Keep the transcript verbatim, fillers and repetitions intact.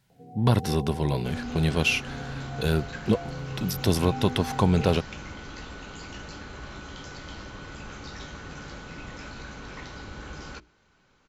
bardzo zadowolonych, ponieważ e, no, to, to, to, to w komentarzach